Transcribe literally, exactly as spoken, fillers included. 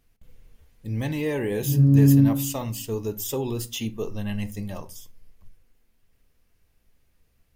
In many areas, there's enough sun so that solar's cheaper than anything else.